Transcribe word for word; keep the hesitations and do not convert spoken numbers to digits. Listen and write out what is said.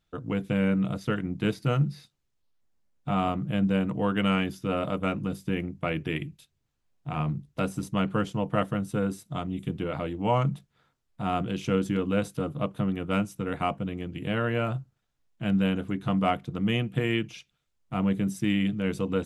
within a certain distance, um, and then organize the event listing by date. Um, that's just my personal preferences. Um, you can do it how you want. Um, it shows you a list of upcoming events that are happening in the area. And then if we come back to the main page, um, we can see there's a list